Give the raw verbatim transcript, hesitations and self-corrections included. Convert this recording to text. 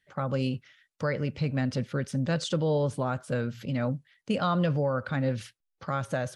probably brightly pigmented fruits and vegetables, lots of, you know, the omnivore kind of process